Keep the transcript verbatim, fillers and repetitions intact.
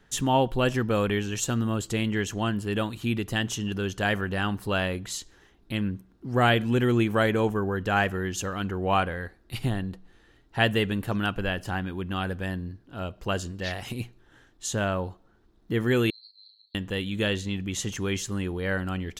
Small pleasure boaters are some of the most dangerous ones. They don't heed attention to those diver down flags and ride literally right over where divers are underwater. And had they been coming up at that time, it would not have been a pleasant day. So it really is that you guys need to be situationally aware and on your